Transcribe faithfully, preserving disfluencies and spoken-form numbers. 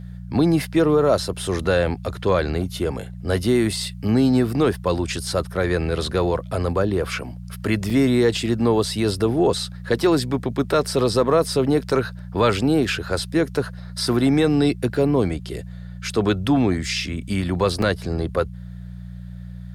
Мы не в первый раз обсуждаем актуальные темы. Надеюсь, ныне вновь получится откровенный разговор о наболевшем. В преддверии очередного съезда ВОС хотелось бы попытаться разобраться в некоторых важнейших аспектах современной экономики, чтобы думающие и любознательные под...